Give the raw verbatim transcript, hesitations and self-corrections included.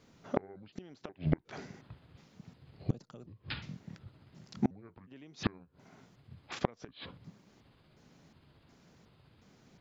Мы снимем статус бета. Это как? Мы определимся в процессе.